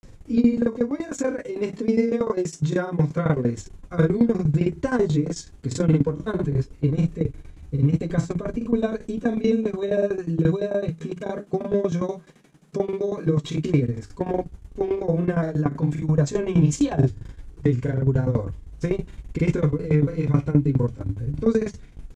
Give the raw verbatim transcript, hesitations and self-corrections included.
Y lo que voy a hacer en este video es ya mostrarles algunos detalles que son importantes en este, en este caso en particular, y también les voy a, les voy a explicar cómo yo pongo los chiclieres, cómo pongo una, la configuración inicial del carburador, ¿sí? Que esto es, es bastante importante. Entonces,